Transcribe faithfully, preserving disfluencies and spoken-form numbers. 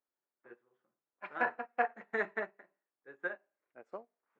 That's awesome. Right. That's it. That's all.